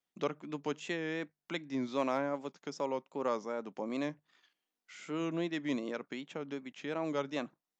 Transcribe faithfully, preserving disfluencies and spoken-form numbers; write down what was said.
Doar că după ce plec din zona aia, văd că s-au luat cu raza aia după mine și nu-i de bine. Iar pe aici, de obicei, era un gardian.